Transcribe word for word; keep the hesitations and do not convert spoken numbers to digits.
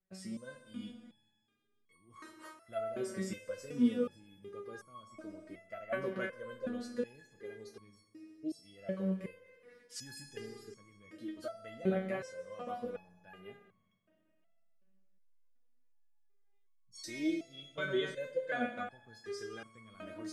cima y uf, la verdad es que sí, pasé miedo. Sí, mi papá estaba así como que cargando prácticamente a los tres, porque éramos tres niños, y era como que sí o sí tenemos que salir de aquí. O sea, veía la casa, ¿no? Abajo de la montaña. Sí, y bueno, y esa época tampoco es que el celular tenga la mejor